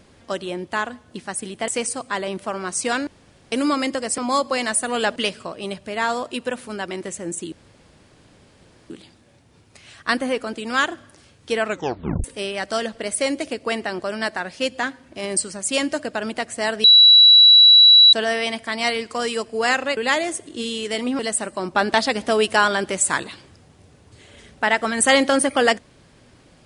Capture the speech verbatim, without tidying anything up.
orientar y facilitar acceso a la información en un momento que de ese modo pueden hacerlo complejo, inesperado y profundamente sensible. Antes de continuar, quiero recordar eh, a todos los presentes que cuentan con una tarjeta en sus asientos que permite acceder directamente. Solo deben escanear el código cu erre celulares y del mismo láser con pantalla que está ubicado en la antesala. Para comenzar entonces con la